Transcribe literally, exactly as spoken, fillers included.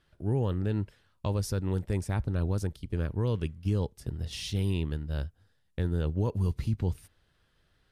rule. And then all of a sudden when things happened, I wasn't keeping that rule, the guilt and the shame and the, and the, what will people think?